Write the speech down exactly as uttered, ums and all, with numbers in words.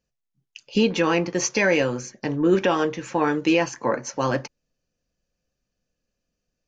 He joined the Stereos and moved on to form the Escorts while attending.